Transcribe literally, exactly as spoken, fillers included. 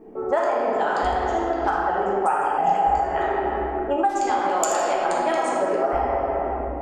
Già realizzate centottanta metri quadri da terra. Immaginate ora che al piano superiore